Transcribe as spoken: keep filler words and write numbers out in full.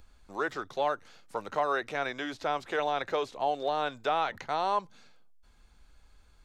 Richard Clark from the Carteret County News Times, Carolina Coast Online dot com.